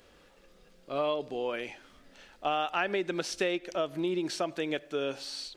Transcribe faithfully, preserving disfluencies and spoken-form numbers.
Oh boy. Uh, I made the mistake of needing something at the